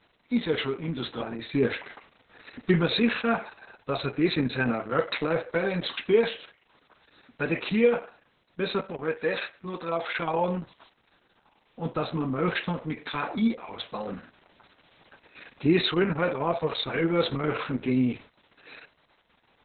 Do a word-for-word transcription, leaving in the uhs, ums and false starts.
ist ja schon industrialisiert. Bin mir sicher, dass er das in seiner Work-Life-Balance spürst. Bei der Kia müssen wir halt echt nur drauf schauen und dass wir Milchstand mit K I ausbauen. Die sollen halt einfach selber das Milchen gehen.